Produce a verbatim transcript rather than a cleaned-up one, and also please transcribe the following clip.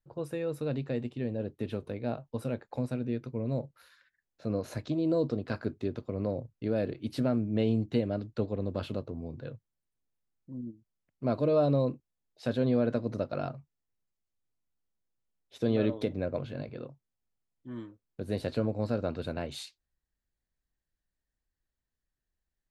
構成要素が理解できるようになるっていう状態が、おそらくコンサルでいうところの、その先にノートに書くっていうところの、いわゆる一番メインテーマのところの場所だと思うんだよ。うん、まあ、これはあの、社長に言われたことだから、人による意見になるかもしれないけど、うん、別に社長もコンサルタントじゃないし。